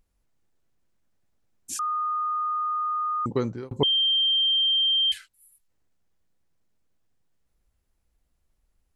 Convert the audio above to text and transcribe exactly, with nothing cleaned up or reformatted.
cincuenta y dos por